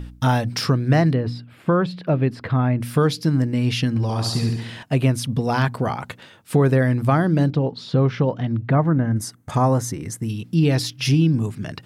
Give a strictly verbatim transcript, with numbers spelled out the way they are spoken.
a tremendous first of its kind, first in the nation lawsuit against BlackRock for their environmental, social, and governance policies, the E S G movement.